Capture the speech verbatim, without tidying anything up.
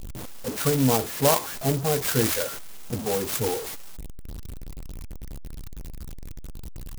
"Between my flock and my treasure," the boy thought.